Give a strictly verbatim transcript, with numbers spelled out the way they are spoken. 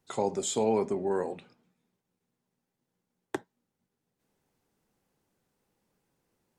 called The Soul of the World.